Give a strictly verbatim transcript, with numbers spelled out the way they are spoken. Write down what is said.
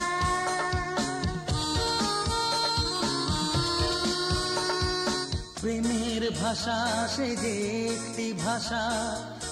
প্রেমের ভাষা সে যে একটি ভাষা